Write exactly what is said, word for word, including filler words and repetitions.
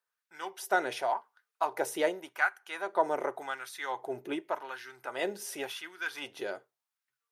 No obstant això, el que s'hi ha indicat queda com a recomanació a complir per l'Ajuntament si així ho desitja.